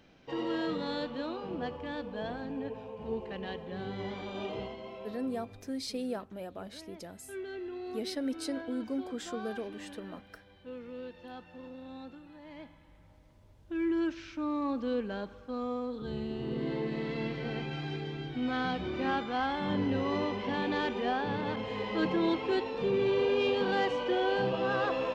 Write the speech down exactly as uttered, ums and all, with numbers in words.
Dans ma cabane au Canada. Yaptığı şeyi yapmaya başlayacağız. Yaşam için uygun koşulları oluşturmak. Le chant de la forêt, ma cabane au Canada, tant que tu resteras